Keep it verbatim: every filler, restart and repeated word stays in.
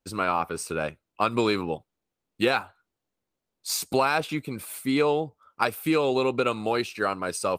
is my office today. Unbelievable. Yeah. Splash, you can feel, I feel a little bit of moisture on myself